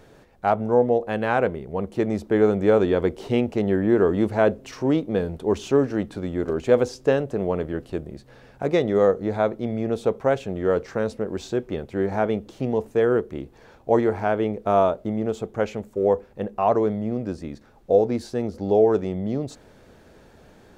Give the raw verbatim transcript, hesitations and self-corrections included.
Abnormal anatomy. One kidney is bigger than the other. You have a kink in your uterus. You've had treatment or surgery to the uterus. You have a stent in one of your kidneys. Again, you, are, you have immunosuppression. You're a transplant recipient. You're having chemotherapy. Or you're having uh, immunosuppression for an autoimmune disease. All these things lower the immune system.